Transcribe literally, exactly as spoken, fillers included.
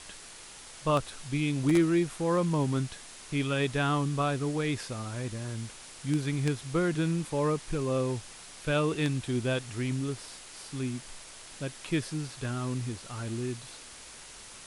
But, being weary for a moment, he lay down by the wayside, and, using his burden for a pillow, fell into that dreamless sleep that kisses down his eyelids.